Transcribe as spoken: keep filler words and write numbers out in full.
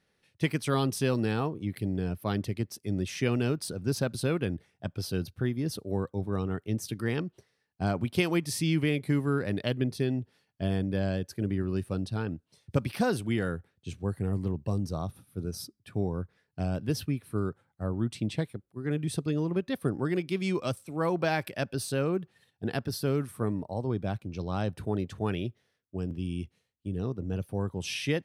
Tickets are on sale now. You can uh, find tickets in the show notes of this episode and episodes previous or over on our Instagram. Uh, we can't wait to see you, Vancouver and Edmonton, and uh, it's going to be a really fun time. But because we are just working our little buns off for this tour, uh, this week for our routine checkup, we're going to do something a little bit different. We're going to give you a throwback episode, an episode from all the way back in July of twenty twenty, when the, you know, the metaphorical shit